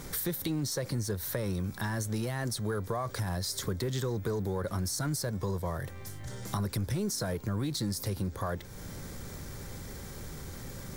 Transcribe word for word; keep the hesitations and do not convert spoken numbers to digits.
fifteen seconds of fame as the ads were broadcast to a digital billboard on Sunset Boulevard. On the campaign site, Norwegians taking part